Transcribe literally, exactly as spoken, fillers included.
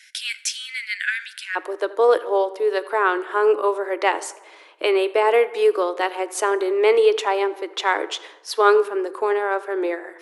canteen and an army cap with a bullet hole through the crown hung over her desk, and a battered bugle that had sounded many a triumphant charge swung from the corner of her mirror.